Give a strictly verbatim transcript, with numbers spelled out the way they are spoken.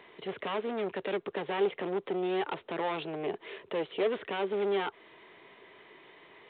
высказываниями, которые показались кому-то неосторожными. То есть ее высказывания